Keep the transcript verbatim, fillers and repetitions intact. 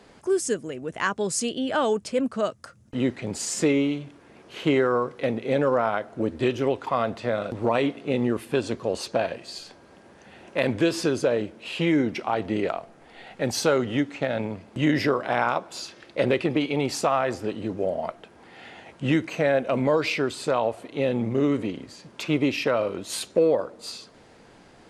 Exclusively with Apple C E O Tim Cook. You can see, hear, and interact with digital content right in your physical space. And this is a huge idea. And so you can use your apps, and they can be any size that you want. You can immerse yourself in movies, T V shows, sports.